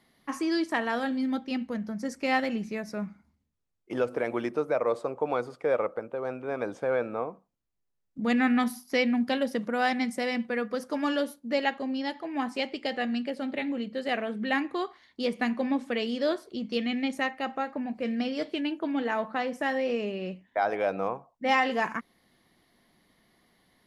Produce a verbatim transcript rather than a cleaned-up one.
Ácido y salado al mismo tiempo, entonces queda delicioso. Y los triangulitos de arroz son como esos que de repente venden en el Seven, ¿no? Bueno, no sé, nunca los he probado en el Seven, pero pues como los de la comida como asiática también, que son triangulitos de arroz blanco y están como freídos y tienen esa capa como que en medio tienen como la hoja esa de, Alga, ¿no? de alga.